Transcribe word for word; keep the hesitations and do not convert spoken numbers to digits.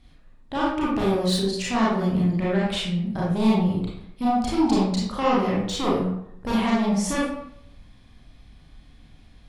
Doctor Baelish was traveling in the direction of Vanmead, intending to call there too, but having so